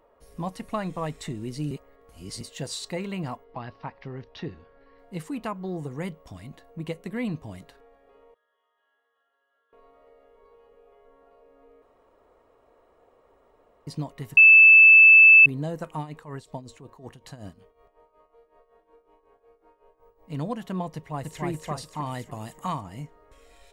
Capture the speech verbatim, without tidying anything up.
Multiplying by two is easy. It's just scaling up by a factor of two. If we double the red point, we get the green point. It's not difficult. We know that I corresponds to a quarter turn. In order to multiply three plus I by I,